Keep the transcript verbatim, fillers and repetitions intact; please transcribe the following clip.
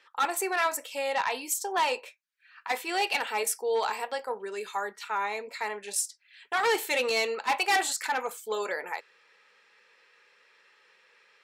Honestly, when I was a kid, I used to like, I feel like in high school, I had like a really hard time kind of just, not really fitting in. I think I was just kind of a floater in high school.